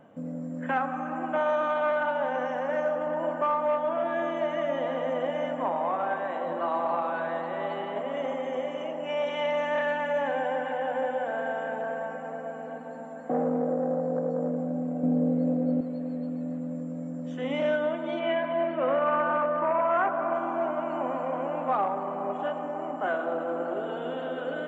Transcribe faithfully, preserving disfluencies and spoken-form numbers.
Khắp nơi nói mọi loài nghe, siêu nhiên vừa thoát vòng sinh tử.